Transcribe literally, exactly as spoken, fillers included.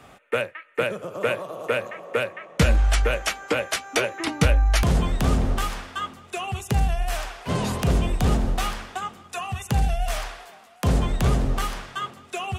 back, back, back, back, back, back, back, back, back, back.